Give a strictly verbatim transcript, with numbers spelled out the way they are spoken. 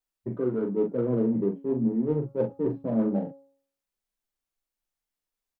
L'école de Cavalerie de Saumur, portée sans nom.